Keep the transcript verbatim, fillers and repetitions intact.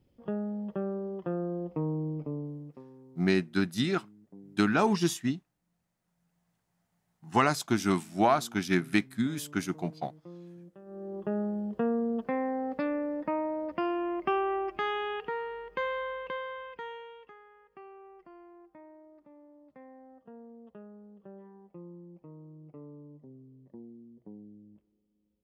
mais de dire de là où je suis, voilà ce que je vois, ce que j'ai vécu, ce que je comprends.